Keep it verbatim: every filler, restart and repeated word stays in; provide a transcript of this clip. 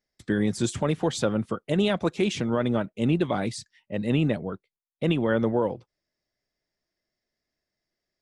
experiences twenty-four seven for any application running on any device and any network anywhere in the world.